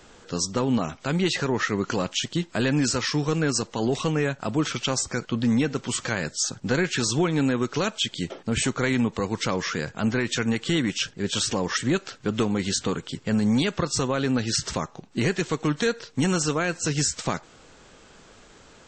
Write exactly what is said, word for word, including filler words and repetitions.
здаўна. Там есть хорошие выкладчыкі, але яны зашуганыя, запалоханыя, а большая частка туды не дапускаецца. Дарэчы, звольненыя выкладчыкі, на ўсю краіну прагучаўшыя, Андрэй Чарнякевіч і Вячеслав Швед, вядомыя гісторыкі, яны не працавалі на гістфаку. І гэты факультэт не называецца гістфак.